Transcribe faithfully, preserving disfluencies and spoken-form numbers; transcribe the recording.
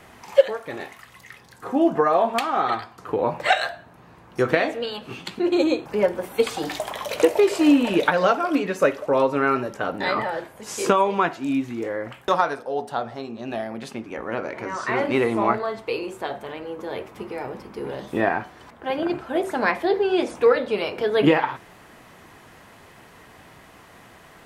pork in it. Cool, bro, huh? Cool. You okay? It's me. We have the fishy. The fishy. I love how he just like crawls around in the tub now. I know, it's the so much easier. Still have his old tub hanging in there, and we just need to get rid of it because he doesn't need it anymore. I have so much baby stuff that I need to like figure out what to do with. Yeah. But I need to put it somewhere. I feel like we need a storage unit because like. Yeah.